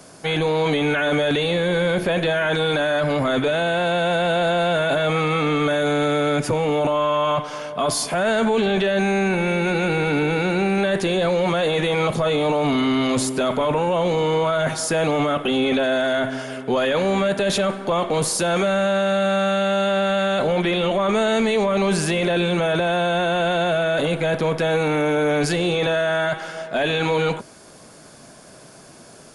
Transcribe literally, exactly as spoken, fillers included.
عملوا من عمل فجعلناه هباء منثورا أصحاب الجنة يومئذ خير مستقرا وأحسن مقيلا ويوم تشقق السماء بالغمام ونزل الملائكة تنزيلا الملك